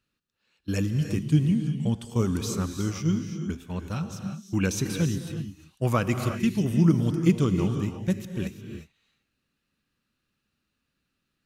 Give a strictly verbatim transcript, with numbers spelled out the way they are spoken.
La limite est tenue entre le simple jeu, le fantasme ou la sexualité. On va décrypter pour vous le monde étonnant des pet plays.